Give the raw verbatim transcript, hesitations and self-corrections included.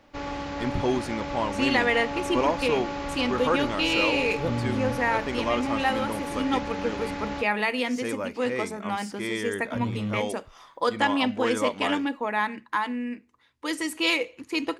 imposing upon sí, women, la verdad que sí, but porque also siento we're hurting yo que, ourselves que, o sea, tienen un lado asesino, porque pues porque hablarían de ese like, tipo de hey, cosas, ¿no? I'm Entonces scared, está como que intenso. O you know, también puede ser que a lo mejor han, han, pues es que siento que